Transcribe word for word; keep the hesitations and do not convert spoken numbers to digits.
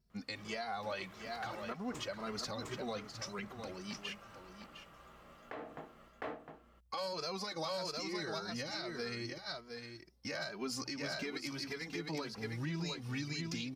And yeah, like, yeah, God, like, remember when Gemini was telling people, like, drink bleach? Oh, that was like last oh, that year. Was like last yeah, year. they, yeah, they, yeah, it was, it yeah, was giving, it was, it was giving people, like, giving really, like, really, really